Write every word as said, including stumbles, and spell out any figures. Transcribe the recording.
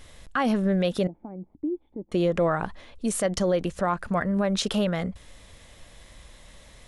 "I have been making a fine speech to Theodora," he said to Lady Throckmorton when she came in.